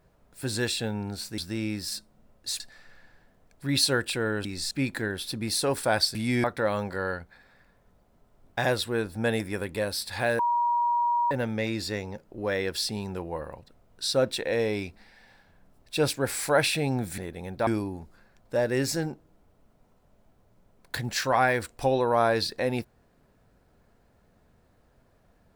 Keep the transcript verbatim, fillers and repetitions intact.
physicians, these, these researchers, these speakers to be so fascinated. You, Doctor Unger, as with many of the other guests, has an amazing way of seeing the world. Such a just refreshing viewing, and that isn't contrived, polarized, anything.